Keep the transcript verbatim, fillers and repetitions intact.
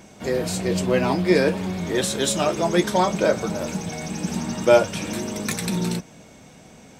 It's it's went on good. It's it's not going to be clumped up or nothing, but